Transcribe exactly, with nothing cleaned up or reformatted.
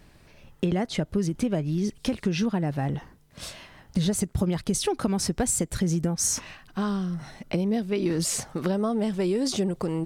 Et là, tu as posé tes valises quelques jours à Laval. Déjà, cette première question, comment se passe cette résidence ? Ah, elle est merveilleuse, vraiment merveilleuse. Je ne connais